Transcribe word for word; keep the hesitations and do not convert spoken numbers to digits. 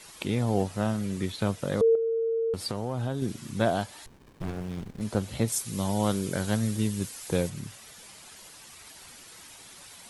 اوكي هو فعلا بيشتغل في اي وقت. بس هو هل بقى يعني انت بتحس ان هو الاغاني دي بت